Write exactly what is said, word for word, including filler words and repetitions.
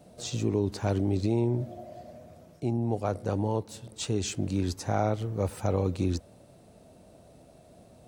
چی جلوتر میریم این مقدمات چشمگیرتر و فراگیرتر